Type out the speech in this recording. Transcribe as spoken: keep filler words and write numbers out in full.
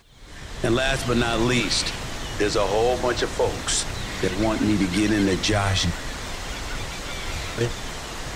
And last but not least, there's a whole bunch of folks that want me to get into Josh.